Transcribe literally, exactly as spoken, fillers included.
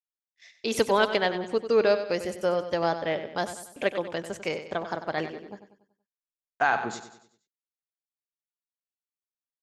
Y supongo que en algún futuro, pues esto te va a traer más recompensas que trabajar para alguien más. Ah, pues sí.